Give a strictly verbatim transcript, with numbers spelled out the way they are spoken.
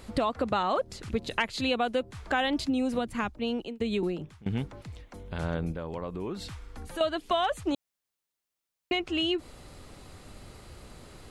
talk about, which actually about the current news, what's happening in the U A E. Mm-hmm. And uh, what are those? So the first news, definitely